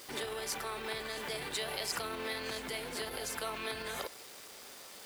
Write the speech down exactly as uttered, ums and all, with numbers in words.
Danger is coming, and danger is coming, and danger is coming.